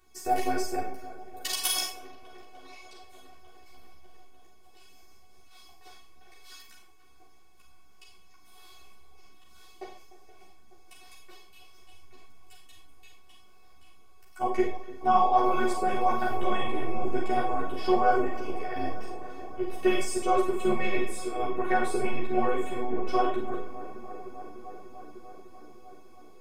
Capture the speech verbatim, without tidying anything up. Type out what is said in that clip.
Step by step. Okay, now I will explain what I'm doing and move the camera to show everything, and it takes just a few minutes, uh, perhaps a minute more if you try to